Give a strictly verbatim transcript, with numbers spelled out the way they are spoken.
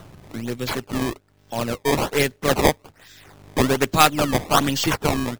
University on the O S A project in the Department of Farming System